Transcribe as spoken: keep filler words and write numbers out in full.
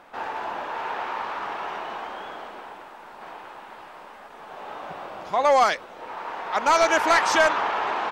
Holloway, another deflection.